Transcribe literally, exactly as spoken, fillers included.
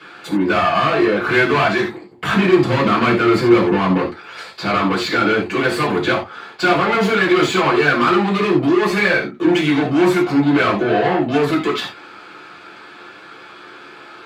좋습니다. 예, 그래도 아직 팔 일은 더 남아있다는 생각으로 한번 잘 한번 시간을 쪼개 써보죠. 자, 박명수 라디오쇼. 예, 많은 분들은 무엇에 움직이고 무엇을 궁금해하고 무엇을 또